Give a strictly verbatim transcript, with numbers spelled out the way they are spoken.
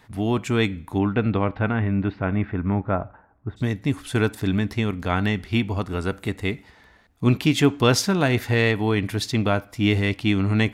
वो जो एक गोल्डन दौर था ना हिंदुस्तानी फ़िल्मों का, उसमें इतनी खूबसूरत फ़िल्में थीं और गाने भी बहुत गज़ब के थे। उनकी जो पर्सनल लाइफ है वो इंटरेस्टिंग बात ये है कि उन्होंने